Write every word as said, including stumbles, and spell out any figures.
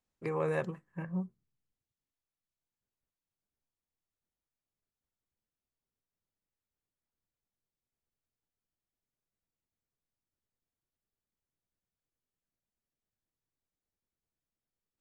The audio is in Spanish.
Y ponerle. Ajá.